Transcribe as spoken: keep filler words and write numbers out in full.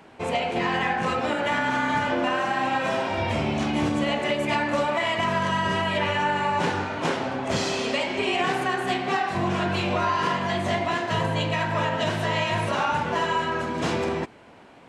Sei chiara come un'alba, sei fresca come l'aria, diventi rossa se qualcuno ti guarda, sei fantastica quando sei assorta.